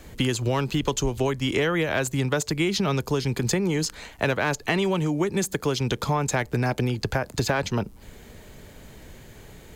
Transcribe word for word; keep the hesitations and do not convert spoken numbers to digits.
He has warned people to avoid the area as the investigation on the collision continues and have asked anyone who witnessed the collision to contact the Napanee Detachment.